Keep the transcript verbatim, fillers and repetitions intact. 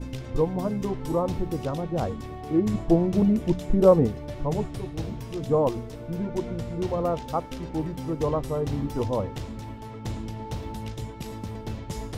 ব্রহ্মাণ্ড পুরাণ থেকে জানা যায়, এই পঙ্গুনি উত্থিরমে সমস্ত পবিত্র জল তিরুপতি তিরুমালার সাতটি পবিত্র জলাশয়ে মিলিত হয়।